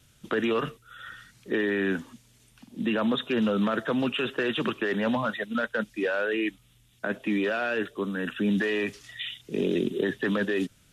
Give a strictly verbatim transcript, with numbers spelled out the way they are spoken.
superior. Eh, digamos que nos marca mucho este hecho porque veníamos haciendo una cantidad de actividades con el fin de eh, este mes de